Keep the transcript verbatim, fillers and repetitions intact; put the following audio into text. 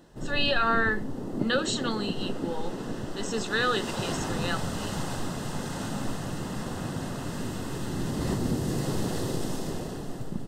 three are notionally equal, this is rarely the case in reality.